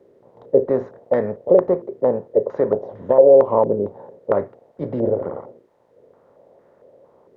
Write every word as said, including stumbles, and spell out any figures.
It is enclitic and exhibits vowel harmony like idir.